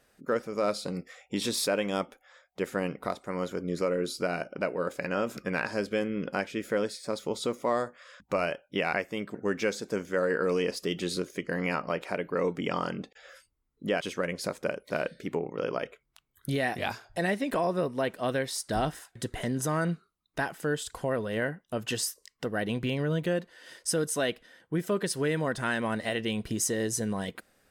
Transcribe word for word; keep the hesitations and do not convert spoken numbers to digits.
growth with us, and he's just setting up different cross promos with newsletters that, that we're a fan of. And that has been actually fairly successful so far. But yeah, I think we're just at the very earliest stages of figuring out like how to grow beyond, yeah, just writing stuff that, that people really like. Yeah. Yeah. And I think all the like other stuff depends on that first core layer of just the writing being really good. So it's like we focus way more time on editing pieces and like